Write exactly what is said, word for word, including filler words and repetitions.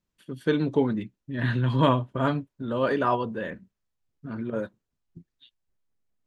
في فيلم كوميدي يعني اللي هو فاهم اللي هو ايه العبط ده يعني اللي هو